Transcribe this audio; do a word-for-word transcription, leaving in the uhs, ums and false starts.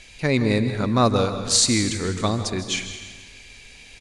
came in, her mother pursued her advantage.